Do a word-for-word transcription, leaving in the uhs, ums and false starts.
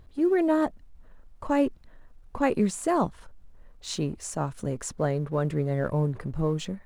You were not quite, quite yourself," she softly explained, wondering at her own composure.